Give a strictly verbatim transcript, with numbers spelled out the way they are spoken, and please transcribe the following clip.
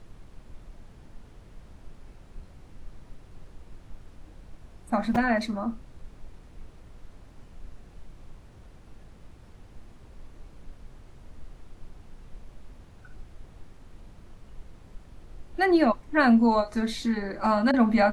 小时代》是吗？那你有看过就是呃那种比较